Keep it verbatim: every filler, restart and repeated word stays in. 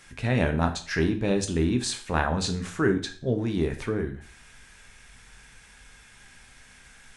The cacao nut tree bears leaves, flowers and fruit all the year through.